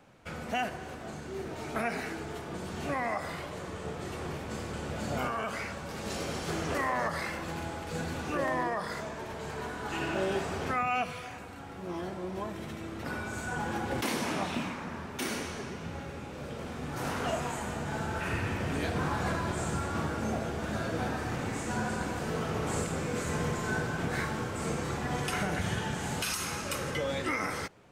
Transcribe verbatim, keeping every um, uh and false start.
One more. Go ahead.